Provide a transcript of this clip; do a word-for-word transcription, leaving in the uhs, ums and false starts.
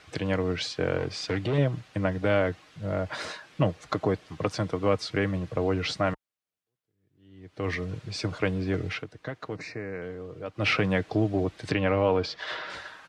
тренируешься с Сергеем, иногда э, ну, в какой-то там процентов двадцать времени проводишь с нами и тоже синхронизируешь это. Как вообще отношение к клубу? Вот ты тренировалась